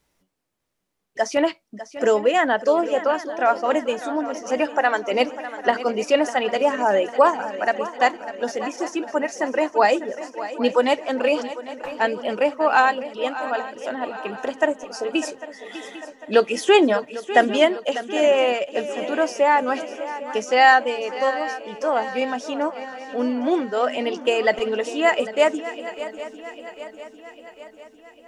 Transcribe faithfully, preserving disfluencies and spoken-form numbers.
provean a todos y a todas sus trabajadores de insumos necesarios para mantener las condiciones sanitarias adecuadas, para prestar los servicios sin ponerse en riesgo a ellos, ni poner en riesgo, en riesgo a los clientes o a las personas a las que les prestan estos servicios. Lo que sueño también es que el futuro sea nuestro, que sea de todos y todas. Yo imagino un mundo en el que la tecnología esté a